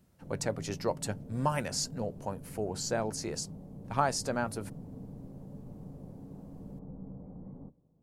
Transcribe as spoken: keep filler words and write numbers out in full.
where temperatures dropped to minus zero point four Celsius. The highest amount of